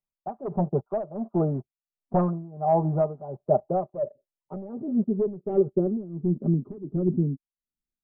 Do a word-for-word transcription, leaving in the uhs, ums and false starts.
That's going to take a cut. Eventually, Tony and all these other guys stepped up. But, I mean, I think you should give him a shot at seventy. I don't think, I mean, Colby Covington,